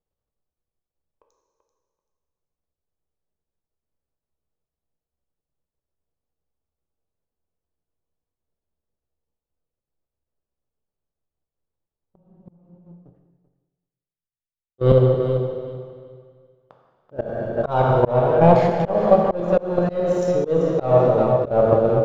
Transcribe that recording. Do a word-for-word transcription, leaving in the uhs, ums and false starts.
Uhum. Agora acho que é uma coisa mais mental, né? Pra